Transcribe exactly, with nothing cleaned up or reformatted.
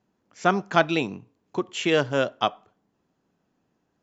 Some cuddling could cheer her up.